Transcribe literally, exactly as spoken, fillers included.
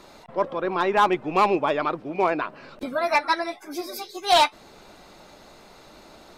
পর তোরে মাইরা আমি ঘুমামু ভাই, আমার ঘুম হয় না। জীবনে জানতাম না যে চুষে চুষে খিদে